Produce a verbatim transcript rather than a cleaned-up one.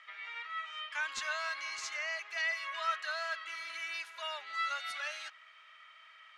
看着你写给我的第一封和最后